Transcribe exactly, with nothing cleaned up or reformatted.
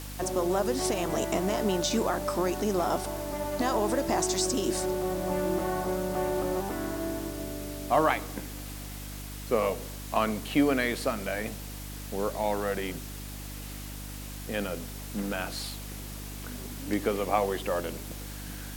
God's beloved family, and that means you are greatly loved. Now over to Pastor Steve. All right. So on Q and A Sunday, we're already in a mess because of how we started.